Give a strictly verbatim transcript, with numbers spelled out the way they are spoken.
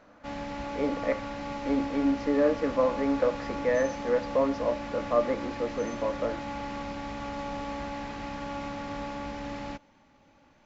In, in incidents involving toxic gas, the response of the public is also important.